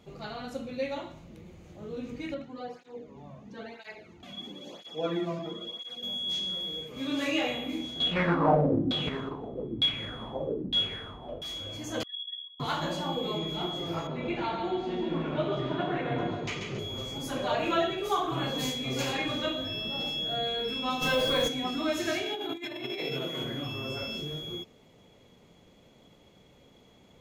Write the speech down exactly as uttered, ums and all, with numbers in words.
खाना वाना सब मिलेगा और वो रुकी तो पूरा इसको जाने का वाली नंबर ये तो नहीं आएंगी अच्छी सब बात अच्छा होगा उनका लेकिन आपको मतलब तो खाना पड़ेगा ना सरकारी वाले भी क्यों आप लोग रहते हैं कि सरकारी मतलब जो काम कर रहे हैं उसको ऐसे हम लोग ऐसे करेंगे हम लोग भी करेंगे